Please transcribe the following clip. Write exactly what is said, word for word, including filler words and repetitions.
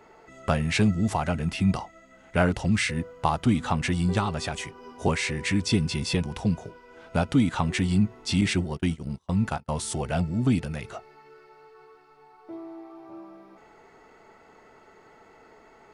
本身无法让人听到，然而同时把对抗之音压了下去，或使之渐渐陷入痛苦，那对抗之音即使我对永恒感到索然无味的那个。